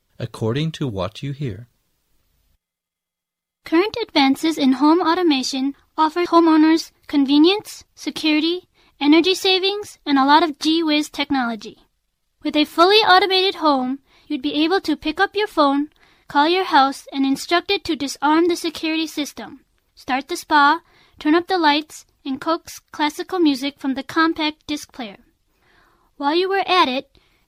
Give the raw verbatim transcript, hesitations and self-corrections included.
according to what you hear. Current advances in home automation offer homeowners convenience, security, energy savings, and a lot of gee-whiz technology. With a fully automated home, you'd be able to pick up your phone, call your house, and instruct it to disarm the security system, start the spa, turn up the lights, and coax classical music from the compact disc player. While you were at it,